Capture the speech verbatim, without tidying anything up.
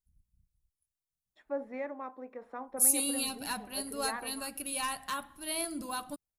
fazer uma aplicação também Sim, aprendes isso, aprendo, a aprendo uma... a criar, aprendo a